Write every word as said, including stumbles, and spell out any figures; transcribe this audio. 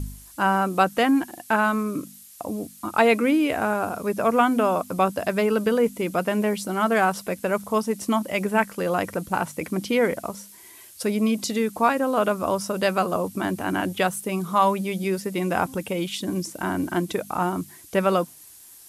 Uh, but then um, I agree uh, with Orlando about the availability, but then there's another aspect that, of course, it's not exactly like the plastic materials. So you need to do quite a lot of also development and adjusting how you use it in the applications and, and to um, develop